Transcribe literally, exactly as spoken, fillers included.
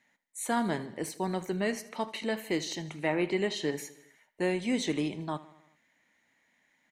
Salmon is one of the most popular fish and very delicious, though usually not